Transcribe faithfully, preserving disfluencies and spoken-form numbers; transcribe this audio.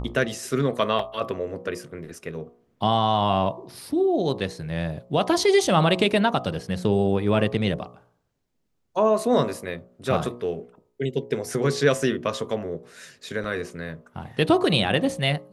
いたりするのかなとも思ったりするんですけど。ああ、そうですね。私自身はあまり経験なかったですね。そう言われてみれば。ああ、そうなんですね。じゃあはい。ちょっと、僕にとっても過ごしやすい場所かもしれないですね。はい。で、特にあれですね。